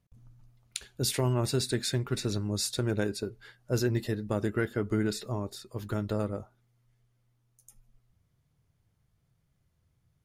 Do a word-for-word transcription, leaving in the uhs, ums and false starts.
A strong artistic syncretism was stimulated, as indicated by the Greco-Buddhist art of Gandhara.